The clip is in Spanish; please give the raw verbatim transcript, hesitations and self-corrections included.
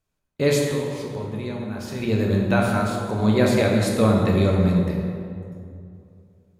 Esto supondría una serie de ventajas como ya se ha visto anteriormente.